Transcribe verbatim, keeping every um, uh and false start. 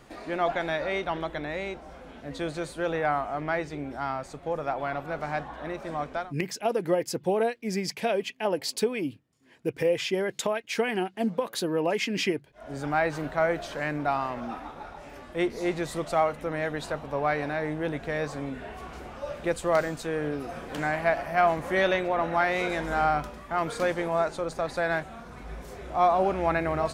You're not going to eat, I'm not going to eat. And she was just really an uh, amazing uh, supporter that way, and I've never had anything like that. Nick's other great supporter is his coach, Alex Tui. The pair share a tight trainer and boxer relationship. He's an amazing coach, and um, he, he just looks after me every step of the way, you know. He really cares and gets right into, you know, how, how I'm feeling, what I'm weighing, and uh, how I'm sleeping, all that sort of stuff. So, you know, I, I wouldn't want anyone else